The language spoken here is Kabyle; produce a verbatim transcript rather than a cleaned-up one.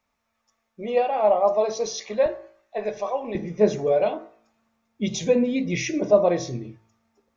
Mi ara ɣreɣ aḍris aseklan, ad afeɣ awennit di tazwara, yettban-iyi-d icemmet uḍris-nni.